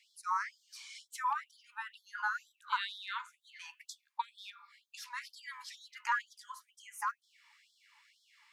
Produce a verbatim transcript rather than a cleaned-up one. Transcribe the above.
Joint, Joint, lieber Leon, habe ich hier aufgelegt. Und ich möchte nämlich heute gar nicht groß mit dir sagen.